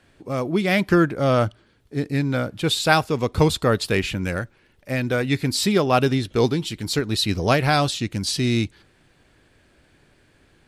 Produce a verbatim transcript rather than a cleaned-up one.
Uh, we anchored uh, in uh, just south of a Coast Guard station there, and uh, you can see a lot of these buildings. You can certainly see the lighthouse. You can see